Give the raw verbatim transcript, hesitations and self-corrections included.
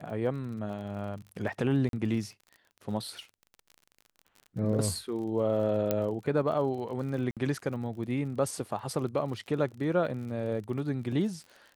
ايام آه، الاحتلال الانجليزي في مصر. اه. بس و... وكده بقى و... وان الانجليز كانوا موجودين، بس فحصلت بقى مشكلة كبيرة ان جنود انجليز